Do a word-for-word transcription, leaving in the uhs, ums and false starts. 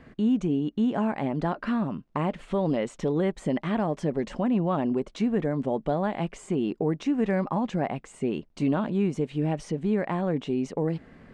E D E R M dot com. Add fullness to lips in adults over twenty-one with Juvederm Volbella X C or Juvederm Ultra X C. Do not use if you have severe allergies or